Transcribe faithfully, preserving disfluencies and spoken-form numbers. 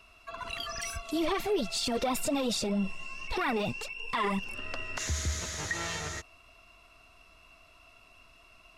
You have reached your destination, Planet Earth.